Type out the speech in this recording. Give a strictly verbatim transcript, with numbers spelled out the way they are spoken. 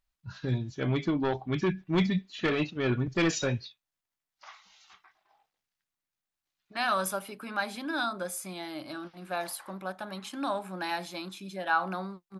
Isso é muito louco, muito, muito diferente mesmo, muito interessante. Não, eu só fico imaginando, assim, é, é um universo completamente novo, né? A gente, em geral, não,